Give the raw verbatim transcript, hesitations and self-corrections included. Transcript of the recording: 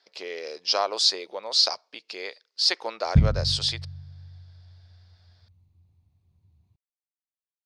che già lo seguono, sappi che secondario adesso si